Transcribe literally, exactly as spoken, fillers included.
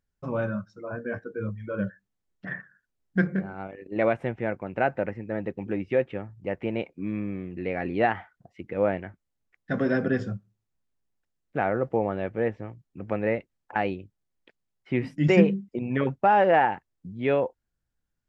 Bueno, solamente gastaste dos mil dólares. Ah, le vas a enviar contrato, recientemente cumplió dieciocho, ya tiene mm, legalidad, así que bueno, Ya puede caer preso. claro, lo puedo mandar preso, lo pondré ahí. Si Y usted sí, no paga, yo